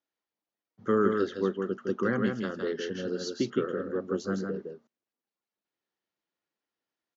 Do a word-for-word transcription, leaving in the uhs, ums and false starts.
Bird has worked with the Grammy Foundation as a speaker and representative.